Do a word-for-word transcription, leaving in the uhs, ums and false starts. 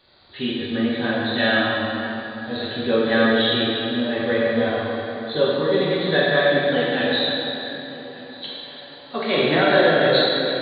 repeat as many times down as it can go down the sheet, and then I break them out. So we're going to get to that vacuum plate next. Okay, now that I've